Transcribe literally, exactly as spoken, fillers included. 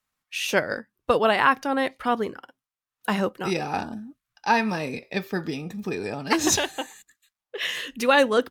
Sure. But would I act on it? Probably not. I hope not. Yeah, I might, if we're being completely honest. Do I look